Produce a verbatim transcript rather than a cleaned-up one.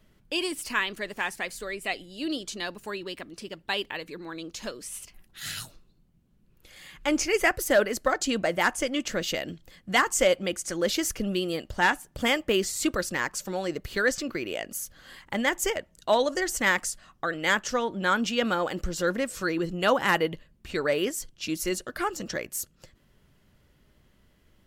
It is time for the Fast Five stories that you need to know before you wake up and take a bite out of your morning toast. And today's episode is brought to you by That's It Nutrition. That's It makes delicious, convenient, plant-based super snacks from only the purest ingredients. And that's it. All of their snacks are natural, non-G M O, and preservative-free with no added purees, juices, or concentrates.